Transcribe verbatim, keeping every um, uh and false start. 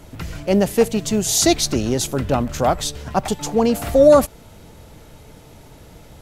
And the fifty-two sixty is for dump trucks up to twenty-four